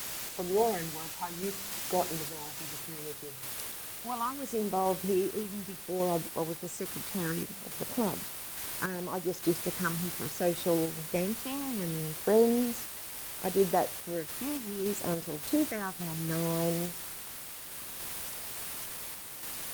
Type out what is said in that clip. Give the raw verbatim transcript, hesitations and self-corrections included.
from your own work, how you got involved in the community. Well, I was involved here even before I, I was the secretary of the club. Um, I just used to come here for social dancing and friends. I did that for a few years until two thousand nine.